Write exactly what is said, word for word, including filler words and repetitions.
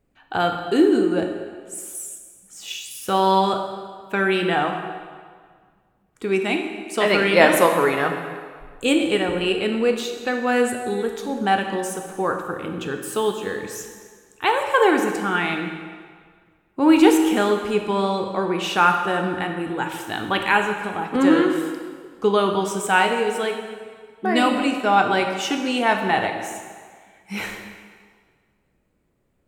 of ooh, Solferino. Do we think? Solferino? I think, yeah, Solferino. In Italy, in which there was little medical support for injured soldiers. I like how there was a time when we just killed people or we shot them and we left them. Like, as a collective mm-hmm. global society, it was like, right. nobody thought, like, should we have medics?